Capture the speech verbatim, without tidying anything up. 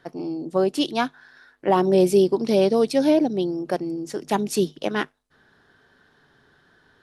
với chị nhá, làm nghề gì cũng thế thôi, trước hết là mình cần sự chăm chỉ em ạ.